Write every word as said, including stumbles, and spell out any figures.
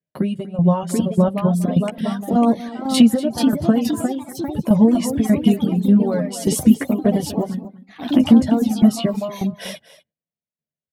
grieving the loss of a loved one, like, well, she's in a better place, but the Holy Spirit gave me new words to speak over this woman. I can tell you miss your mom.